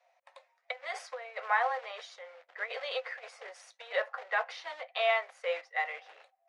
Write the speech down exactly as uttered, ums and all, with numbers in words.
In this way, myelination greatly increases speed of conduction and saves energy.